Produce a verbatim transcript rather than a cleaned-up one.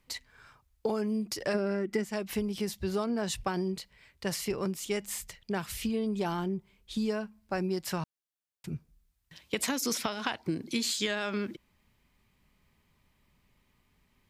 Und äh, deshalb finde ich es besonders spannend, dass wir uns jetzt nach vielen Jahren hier bei mir zu Hause treffen. Jetzt hast du es verraten. Ich... Ähm